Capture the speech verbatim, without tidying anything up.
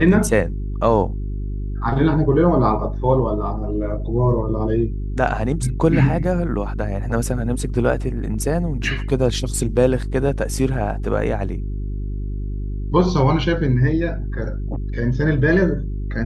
هنا. انسان. اه. علينا احنا كلنا ولا على الاطفال ولا على الكبار ولا على ايه؟ لا، هنمسك كل حاجة لوحدها. يعني احنا مثلا هنمسك دلوقتي الإنسان ونشوف كده الشخص البالغ كده تأثيرها هتبقى ايه عليه. بص، هو انا شايف ان هي ك... كانسان البالغ،